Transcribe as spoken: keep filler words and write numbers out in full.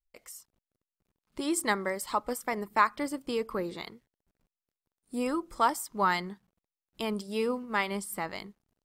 six. These numbers help us find the factors of the equation, u plus one and u minus seven.